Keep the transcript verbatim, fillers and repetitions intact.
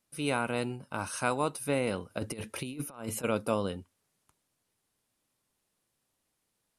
Fiaren a Chawod Fêl ydy'r prif faeth yr oedolyn.